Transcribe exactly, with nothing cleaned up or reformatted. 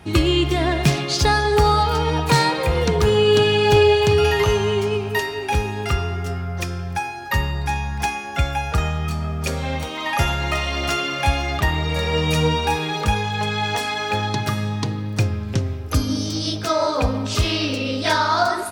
一个伤我爱你。一共是有